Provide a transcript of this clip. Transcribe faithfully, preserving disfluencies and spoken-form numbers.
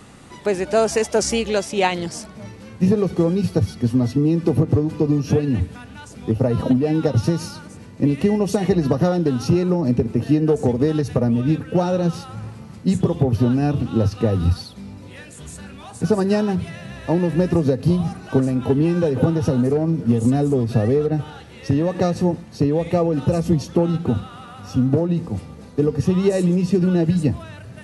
pues de todos estos siglos y años. Dicen los cronistas que su nacimiento fue producto de un sueño de Fray Julián Garcés, en el que unos ángeles bajaban del cielo entretejiendo cordeles para medir cuadras y proporcionar las calles. Esa mañana, a unos metros de aquí, con la encomienda de Juan de Salmerón y Hernaldo de Saavedra, se llevó a cabo, se llevó a cabo el trazo histórico, simbólico, de lo que sería el inicio de una villa,